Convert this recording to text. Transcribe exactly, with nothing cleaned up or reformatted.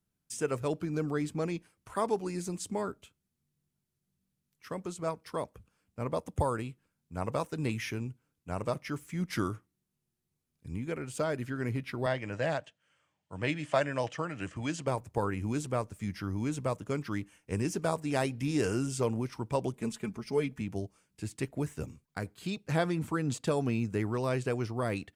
instead of helping them raise money probably isn't smart. Trump is about Trump, not about the party, not about the nation, not about your future. And you got to decide if you're going to hitch your wagon to that, or maybe find an alternative who is about the party, who is about the future, who is about the country, and is about the ideas on which Republicans can persuade people to stick with them. I keep having friends tell me they realized I was right